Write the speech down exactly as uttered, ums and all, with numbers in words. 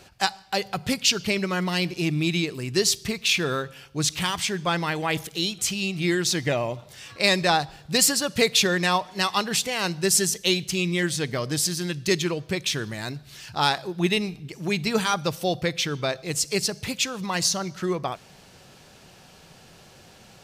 A, a picture came to my mind immediately. This picture was captured by my wife eighteen years ago. And uh, this is a picture, now now understand, this is eighteen years ago. This isn't a digital picture, man. Uh, we didn't, we do have the full picture, but it's it's a picture of my son Crew about